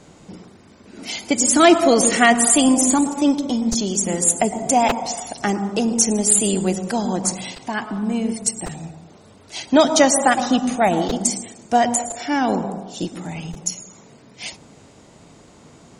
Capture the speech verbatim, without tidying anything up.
The disciples had seen something in Jesus, a depth and intimacy with God that moved them. Not just that he prayed, but how he prayed.